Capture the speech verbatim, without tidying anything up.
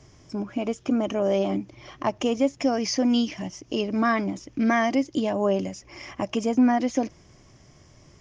mujeres que me rodean, aquellas que hoy son hijas, hermanas, madres y abuelas, aquellas madres solteras